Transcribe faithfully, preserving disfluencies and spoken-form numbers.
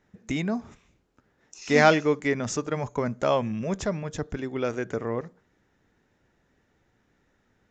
Tino, que es algo que nosotros hemos comentado en muchas, muchas películas de terror.